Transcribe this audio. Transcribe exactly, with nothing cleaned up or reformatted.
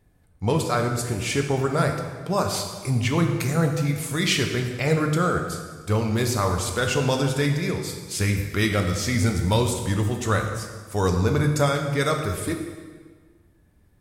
Most items can ship overnight. Plus, enjoy guaranteed free shipping and returns. Don't miss our special Mother's Day deals. Save big on the season's most beautiful trends. For a limited time, get up to fifty